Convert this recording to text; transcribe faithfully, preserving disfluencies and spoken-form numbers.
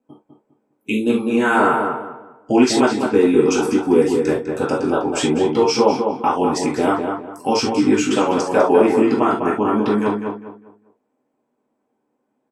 είναι μια πολύ σημαντική περίοδος αυτή που έρχεται, κατά την άποψή μου, τόσο αγωνιστικά, όσο κυρίως εξαγωνιστικά μπορεί. Φίλτμα, να μην το νιώθω.